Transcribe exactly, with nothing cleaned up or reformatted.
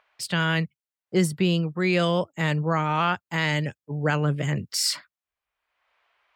on is being real and raw and relevant.